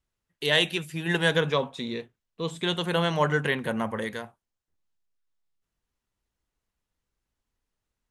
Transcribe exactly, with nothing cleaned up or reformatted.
AI की field में अगर जॉब चाहिए तो उसके लिए तो फिर हमें मॉडल ट्रेन करना पड़ेगा।